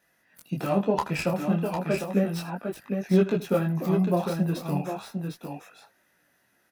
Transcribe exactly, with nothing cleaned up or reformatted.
Die dadurch geschaffenen Arbeitsplätze führte zu einem Anwachsen des Dorfes.